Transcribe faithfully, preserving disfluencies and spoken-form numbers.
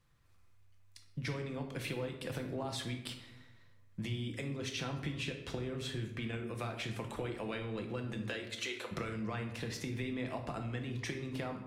joining up, if you like. I think last week the English Championship players who've been out of action for quite a while, like Lyndon Dykes, Jacob Brown, Ryan Christie, they met up at a mini training camp